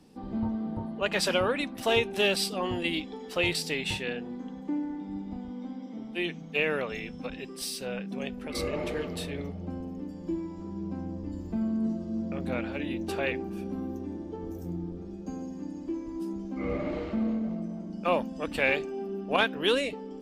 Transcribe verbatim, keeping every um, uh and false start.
Like I said, I already played this on the PlayStation. Barely, but it's, uh, do I press enter to... Oh god, how do you type? Oh, okay. What? Really?